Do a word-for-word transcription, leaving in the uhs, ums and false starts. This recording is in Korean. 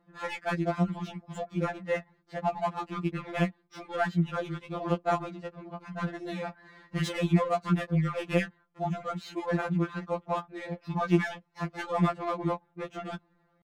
아직까지가 삼소심 구속 기간인데 재판부가 바뀌었기 때문에 충분한 심리가 이루어지기 어렵다고 인지재판부가 판단을 했네요. 대신에 이명박 전 대통령에게 보증금 십억을 납입을 할 것과 네, 주거지를 상태로만 정하고요. 매출은